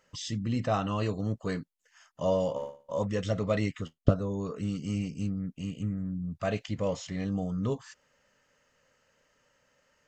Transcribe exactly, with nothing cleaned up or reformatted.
possibilità, no? Io comunque ho, ho viaggiato parecchio, sono stato in, in- in- in parecchi posti nel mondo